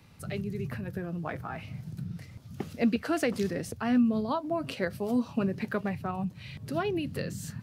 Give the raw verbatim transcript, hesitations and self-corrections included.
I need to be connected on Wi-Fi. And because I do this, I am a lot more careful when I pick up my phone. Do I need this?